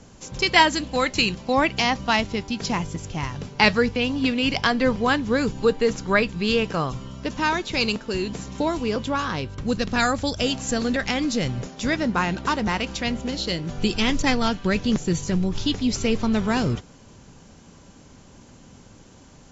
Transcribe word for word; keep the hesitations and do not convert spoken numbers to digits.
two thousand fourteen Ford F five fifty Chassis Cab. Everything you need under one roof with this great vehicle. The powertrain includes four-wheel drive with a powerful eight-cylinder engine driven by an automatic transmission. The anti-lock braking system will keep you safe on the road.